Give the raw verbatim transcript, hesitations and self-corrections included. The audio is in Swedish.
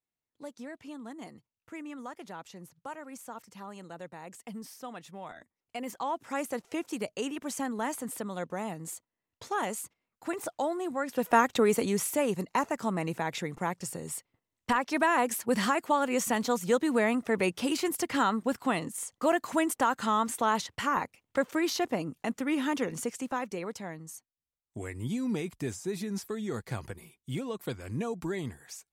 Like European linen, premium luggage options, buttery soft Italian leather bags, and so much more. And is all priced at fifty to eighty percent less than similar brands. Plus, Quince only works with factories that use safe and ethical manufacturing practices. Pack your bags with high-quality essentials you'll be wearing for vacations to come with Quince. Go to quince.com slash pack for free shipping and three sixty-five day returns. When you make decisions for your company, you look for the no-brainers.